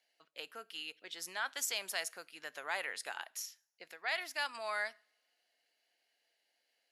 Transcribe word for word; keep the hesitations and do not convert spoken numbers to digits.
a cookie, which is not the same size cookie that the writers got. If the writers got more,